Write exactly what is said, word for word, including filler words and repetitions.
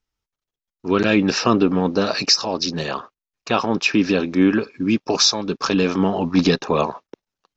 Voilà une fin de mandat extraordinaire: quarante-huit virgule huit pour cent de prélèvements obligatoires.